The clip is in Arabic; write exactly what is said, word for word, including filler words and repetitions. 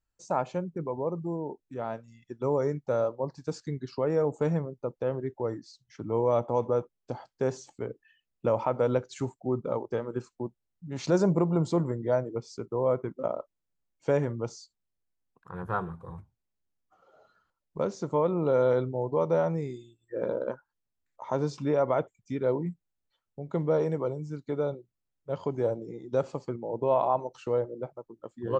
بس عشان تبقى برضو يعني اللي هو إيه، انت مالتي تاسكينج شويه وفاهم انت بتعمل ايه كويس، مش اللي هو تقعد بقى تحتاس في لو حد قال لك تشوف كود او تعمل ايه في كود. مش لازم بروبلم سولفنج يعني، بس اللي هو تبقى فاهم بس. انا فاهمك اه. بس فهو ال- الموضوع ده يعني آه، حاسس ليه ابعاد كتير قوي. ممكن بقى ايه نبقى ننزل كده، ناخد يعني لفه في الموضوع اعمق شويه من اللي احنا كنا فيها خلاص